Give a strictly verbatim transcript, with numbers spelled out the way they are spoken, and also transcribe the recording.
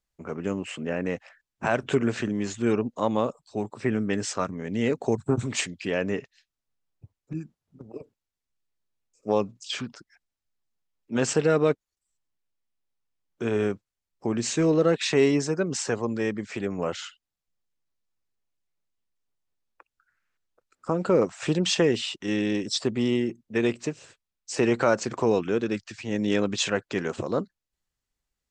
Kanka biliyor musun? Yani her türlü film izliyorum ama korku filmi beni sarmıyor. Niye? Korkuyorum çünkü yani. Va- şu- Mesela bak, e, polisi olarak şeyi izledin mi? Seven diye bir film var. Kanka film şey, e, işte bir dedektif seri katil kovalıyor. Dedektifin yeni yanı bir çırak geliyor falan.